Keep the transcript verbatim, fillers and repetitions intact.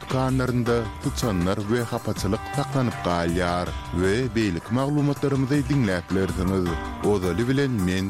Tukanlarında tutanlar we hapaçylyk taklanyp galýar we beýlik maglumatlarymyzy dinläp bilersiňiz. Ozaly bilen men